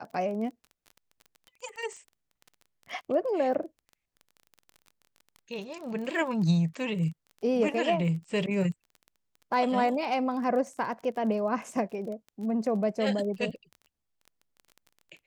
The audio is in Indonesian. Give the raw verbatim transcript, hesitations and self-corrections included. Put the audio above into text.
kayaknya. Yes. Bener. Kayaknya bener emang gitu deh. Iya, bener kayaknya deh, serius. Timeline-nya emang harus saat kita dewasa kayaknya mencoba-coba itu.